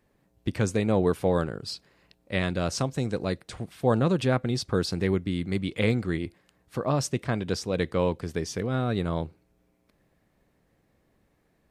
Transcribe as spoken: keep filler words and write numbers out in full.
because they know we're foreigners. And uh, something that, like, t- for another Japanese person, they would be maybe angry. For us, they kind of just let it go because they say, well, you know,